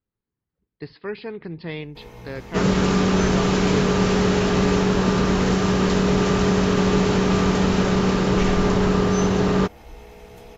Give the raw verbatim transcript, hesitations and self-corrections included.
This version contained the characters